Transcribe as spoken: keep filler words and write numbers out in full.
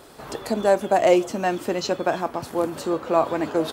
Come down for about eight and then finish up about half past one, two o'clock when it goes